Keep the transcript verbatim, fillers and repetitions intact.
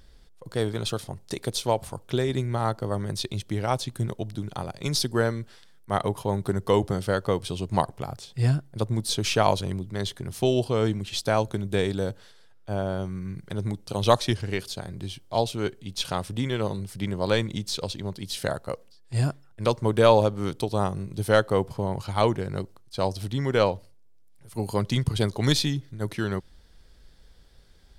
Oké, okay, we willen een soort van ticketswap voor kleding maken, waar mensen inspiratie kunnen opdoen à la Instagram, maar ook gewoon kunnen kopen en verkopen zoals op Marktplaats. Ja. En dat moet sociaal zijn. Je moet mensen kunnen volgen, je moet je stijl kunnen delen. Um, en dat moet transactiegericht zijn. Dus als we iets gaan verdienen, dan verdienen we alleen iets als iemand iets verkoopt. Ja. En dat model hebben we tot aan de verkoop gewoon gehouden. En ook hetzelfde verdienmodel. We vroegen gewoon tien procent commissie, no cure, no